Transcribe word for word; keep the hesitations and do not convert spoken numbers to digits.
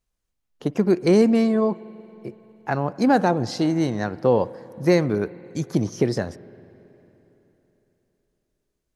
結局 A 面を、えあの、今多分 シーディー になると全部一気に聴けるじゃないですか。